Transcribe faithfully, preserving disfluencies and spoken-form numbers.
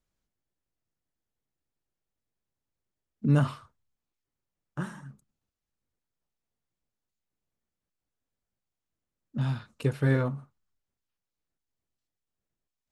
No. Ah, qué feo.